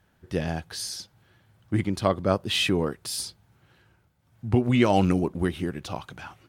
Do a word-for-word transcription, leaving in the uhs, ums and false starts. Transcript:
Dax. We can talk about the shorts. But we all know what we're here to talk about.